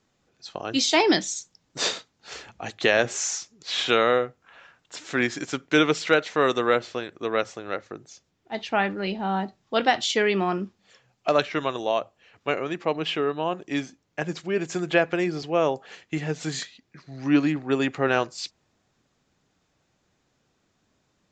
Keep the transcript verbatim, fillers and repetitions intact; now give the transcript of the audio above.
It's fine. He's Seamus. I guess. Sure. It's pretty. It's a bit of a stretch for the wrestling the wrestling reference. I tried really hard. What about Shurimon? I like Shurimon a lot. My only problem with Shurimon is, and it's weird, it's in the Japanese as well, he has this really, really pronounced